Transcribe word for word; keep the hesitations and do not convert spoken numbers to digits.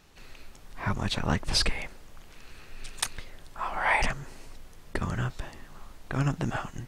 how much I like this game. Alright, I'm going up, going up the mountain.